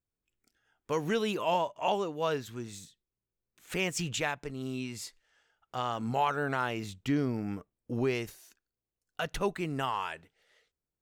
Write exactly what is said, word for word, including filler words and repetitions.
But really, all, all it was was fancy Japanese, uh, modernized Doom with a token nod